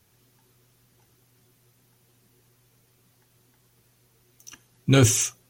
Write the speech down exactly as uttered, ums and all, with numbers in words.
neuf.